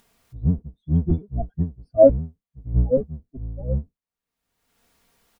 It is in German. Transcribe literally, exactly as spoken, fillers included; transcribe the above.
Sind die Züge nach Hildesheim, die Norden und Nord?